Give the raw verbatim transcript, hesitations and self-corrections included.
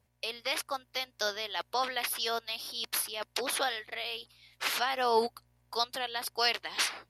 El descontento de la población egipcia puso al rey Farouk contra las cuerdas.